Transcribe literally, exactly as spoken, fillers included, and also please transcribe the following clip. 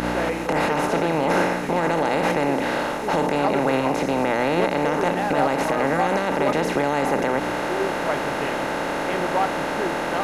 there has to be more, more to life than hoping and waiting to be married. And not that my life centered around that, but I just realized that there was